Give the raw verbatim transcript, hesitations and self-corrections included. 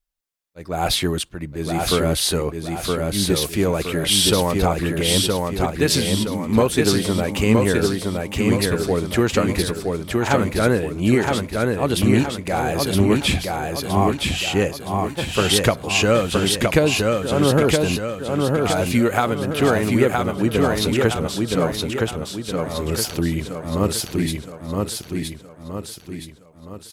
Like last year was pretty busy like for us, so busy for us. You just feel like you're so on top of your game. So on top. This is mostly the reason I came here. The reason I came here before the tour started, because before the tour started, I haven't done it in years. I haven't done it. I'll just meet the guys and watch guys and watch shit. First couple shows, first couple shows, unrehearsed, unrehearsed. If you haven't been touring, we haven't. We've been off since Christmas. We've been off since Christmas. So it's three months, three months, three months, three months.